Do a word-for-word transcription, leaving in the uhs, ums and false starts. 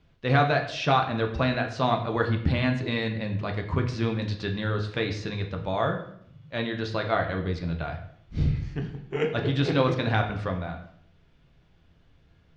They have that shot and they're playing that song where he pans in and like a quick zoom into De Niro's face sitting at the bar, and you're just like, all right, everybody's gonna die. Like you just know what's gonna happen from that.